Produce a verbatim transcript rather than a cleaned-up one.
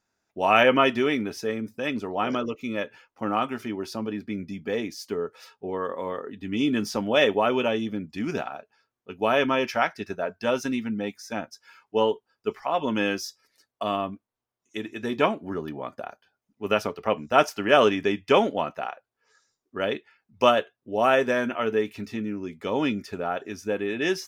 Why am I doing the same things? Or why am I looking at pornography where somebody's being debased or or or demeaned in some way? Why would I even do that? Like, why am I attracted to that? Doesn't even make sense. Well, the problem is um, it, it, they don't really want that. Well, that's not the problem. That's the reality. They don't want that, right? But why then are they continually going to that is that it is